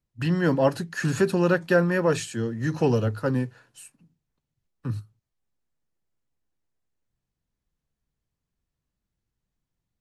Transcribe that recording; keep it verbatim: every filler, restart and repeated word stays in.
bilmiyorum, artık külfet olarak gelmeye başlıyor. Yük olarak hani. Hı.